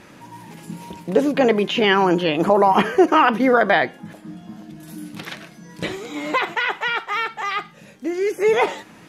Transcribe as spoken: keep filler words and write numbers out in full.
This is going to be challenging. Hold on. I'll be right back. Did you see that?